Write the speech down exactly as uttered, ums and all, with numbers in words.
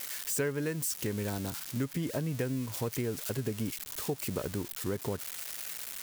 surveillance ꯀꯦꯃꯦꯔꯥꯅ ꯅꯨꯄꯤ ꯑꯅꯤꯗꯪ hotel ꯑꯗꯨꯗꯒꯤ ꯊꯣꯛꯈꯤꯕ ꯑꯗꯨ ꯔꯦꯀꯣꯔꯗ